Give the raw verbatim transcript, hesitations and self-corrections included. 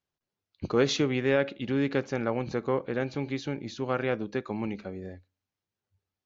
Kohesio bideak irudikatzen laguntzeko erantzukizun izugarria dute komunikabideek.